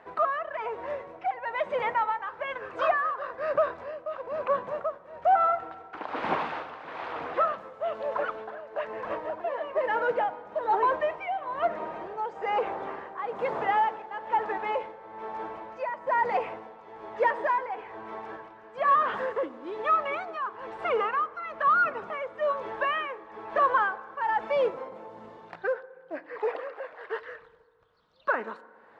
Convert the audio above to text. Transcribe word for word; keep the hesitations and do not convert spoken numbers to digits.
¡Corre! ¡Que el bebé sirena va a nacer ya! ¡Me ha liberado ya de la maldición! No sé. Hay que esperar a que nazca el bebé. ¡Ya sale! ¡Ya sale! ¡Ya! ¡Niño, niña! ¡Sirena Tritón! ¡Es un pez! ¡Toma! ¡Para ti! Pero...